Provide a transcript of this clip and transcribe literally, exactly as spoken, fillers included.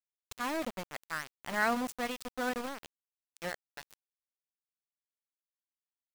tired of it at times and are almost ready to throw it away. You're